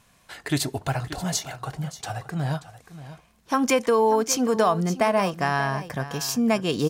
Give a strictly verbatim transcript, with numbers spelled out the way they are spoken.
그리고 지금 오빠랑 통화 중이었거든요. 전화 끊어요. 형제도 친구도 없는 딸아이가 그렇게 신나게